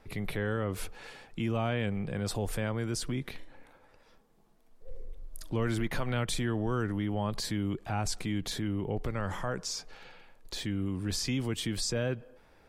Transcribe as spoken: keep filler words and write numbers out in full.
taking care of Eli and, and his whole family this week. Lord, as we come now to your word, we want to ask you to open our hearts to receive what you've said,